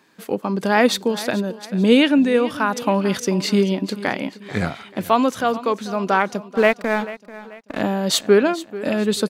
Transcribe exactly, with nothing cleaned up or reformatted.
of aan bedrijfskosten. En het merendeel gaat gewoon richting Syrië en Turkije. Ja. En van dat geld kopen ze dan daar ter plekke uh, spullen. Uh, dus dat